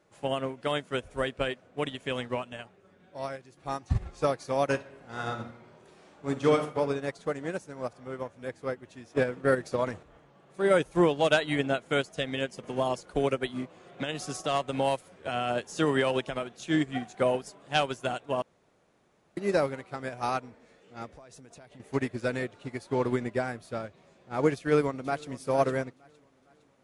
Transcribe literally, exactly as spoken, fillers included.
Final, going for a three-peat. What are you feeling right now? Oh, yeah, just pumped. So excited. Um, we'll enjoy it for probably the next twenty minutes, and then we'll have to move on for next week, which is yeah, very exciting. Freo threw a lot at you in that first ten minutes of the last quarter, but you managed to starve them off. Uh, Cyril Rioli came up with two huge goals. How was that? Well, we knew they were going to come out hard and uh, play some attacking footy because they needed to kick a score to win the game. So uh, we just really wanted to match them inside around the